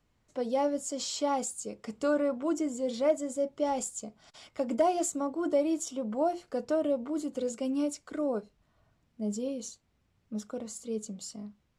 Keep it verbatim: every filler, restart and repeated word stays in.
появится счастье, которое будет держать за запястье, когда я смогу дарить любовь, которая будет разгонять кровь. Надеюсь, мы скоро встретимся.